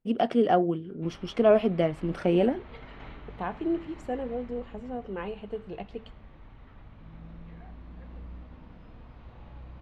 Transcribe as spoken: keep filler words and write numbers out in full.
جيب اكل الاول ومش مشكله اروح الدرس، متخيله؟ تعرفي ان في في سنه برضه حصلت معايا حته الاكل